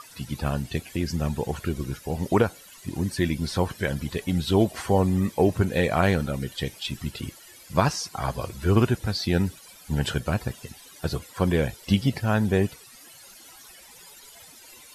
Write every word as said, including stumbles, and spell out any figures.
digitalen Tech-Krisen, da haben wir oft drüber gesprochen, oder die unzähligen Softwareanbieter im Sog von OpenAI und damit ChatGPT. Was aber würde passieren, wenn wir einen Schritt weitergehen? Also von der digitalen Welt